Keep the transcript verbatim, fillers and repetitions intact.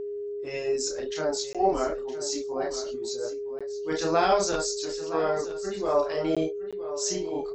is a transformer called the S Q L executor, which allows us to throw pretty well any S Q L